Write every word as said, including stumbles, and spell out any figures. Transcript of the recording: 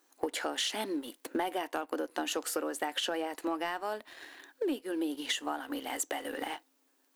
hogyha a semmit megátalkodottan sokszorozzák saját magával, végül mégis valami lesz belőle.